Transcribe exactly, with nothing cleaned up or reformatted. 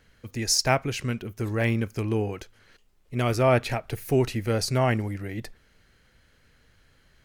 of the establishment of the reign of the Lord. In Isaiah chapter forty verse nine we read,